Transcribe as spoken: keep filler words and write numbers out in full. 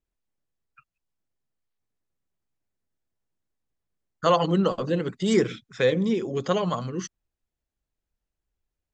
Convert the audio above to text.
طلعوا منه قبلنا بكتير، فاهمني، وطلعوا ما عملوش.